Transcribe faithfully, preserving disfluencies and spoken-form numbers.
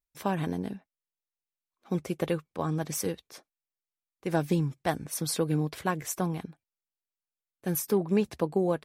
för henne nu. Hon tittade upp och andades ut. Det var Vimpen som slog emot flaggstången. Den stod mitt på gården